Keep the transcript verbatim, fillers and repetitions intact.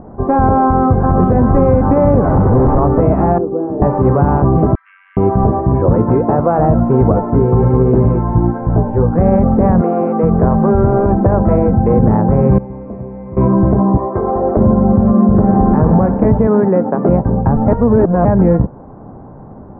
Car je ne t'ai je pensais avoir la fibre artistique. J'aurais dû avoir la fibre optique. J'aurais terminé quand vous aurez démarré. À moins que je vous laisse partir, après vous venez mieux.